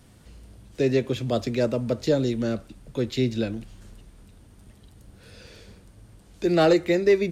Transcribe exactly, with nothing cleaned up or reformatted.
ਤੇ ਜੇ ਕੁਛ ਬਚ ਗਿਆ ਤਾਂ ਬੱਚਿਆਂ ਲਈ ਮੈਂ ਕੋਈ ਚੀਜ਼ ਲੈ ਲੂੰ। ਤੇ ਨਾਲੇ ਕਹਿੰਦੇ ਵੀ